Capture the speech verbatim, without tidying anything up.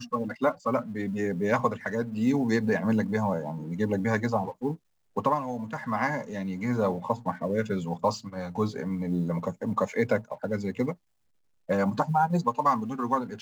لك لأ، فلأ بي بي بياخد الحاجات دي وبيبدأ يعمل لك بيها يعني يجيب لك بيها جِزا على طول، وطبعًا هو متاح معاه يعني جِزا وخصم حوافز وخصم جزء من المكاف مكافأتك أو حاجات زي كده، آآ متاح معاه نسبة طبعًا بدون رجوع للإتش